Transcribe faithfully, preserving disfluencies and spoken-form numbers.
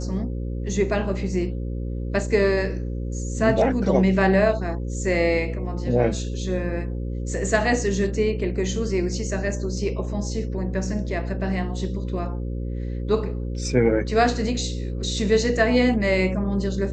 je vais pas le refuser. Parce que ça, du coup, dans D'accord. mes valeurs, c'est, comment Ouais. dirais-je, je, ça ça reste jeter quelque chose et aussi ça reste aussi offensif pour une personne qui a préparé à manger pour toi. Donc, C'est vrai. tu vois, je te dis que je, je suis végétarienne, mais comment dire, je le